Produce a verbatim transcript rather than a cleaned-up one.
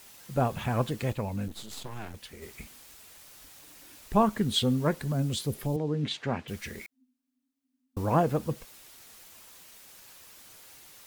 about how to get on in society. Parkinson recommends the following strategy. Arrive at the